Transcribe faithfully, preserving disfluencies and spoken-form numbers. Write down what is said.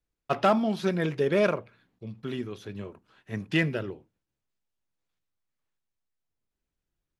Atamos en el deber cumplido, Señor. Entiéndalo.